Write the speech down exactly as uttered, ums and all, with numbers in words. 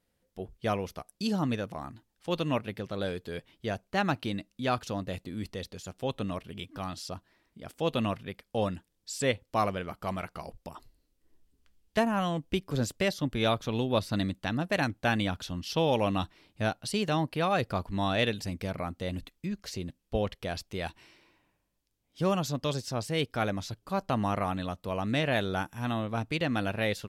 jalusta, ihan mitä vaan. Fotonordicilta löytyy, ja tämäkin jakso on tehty yhteistyössä Fotonordicin kanssa, ja Fotonordic on se palveleva kamerakauppa. Tänään on pikkusen spessumpi jakso luvassa, nimittäin mä vedän tämän jakson soolona, ja siitä onkin aikaa, kun mä oon edellisen kerran tehnyt yksin podcastia. Joonas on tosissaan seikkailemassa katamaraanilla tuolla merellä. Hän on vähän pidemmällä reissulla